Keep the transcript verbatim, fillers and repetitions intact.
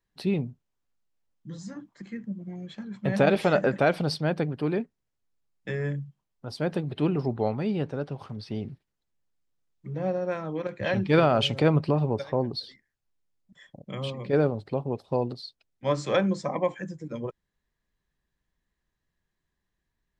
تين. بالظبط كده، انا مش عارف انت يعني عارف مش انا انت عارف انا سمعتك بتقول ايه؟ إيه. انا سمعتك بتقول أربعمية وتلاتة وخمسين. لا لا لا، انا بقول لك عشان ألف كده عشان كده متلخبط وتلاتة خالص. تقريبا. عشان اه. كده متلخبط خالص. ما هو السؤال مصعبة في حتة الأمراض.